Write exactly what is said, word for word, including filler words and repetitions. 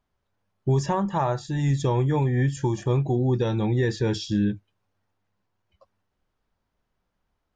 谷仓塔是一种用于储存谷物的农业设施。